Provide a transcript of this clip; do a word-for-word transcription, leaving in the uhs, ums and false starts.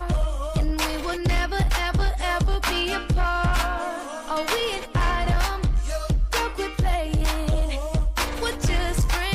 and we will never, ever, ever be apart. Are we an item? Girl, quit playing. We're just friends.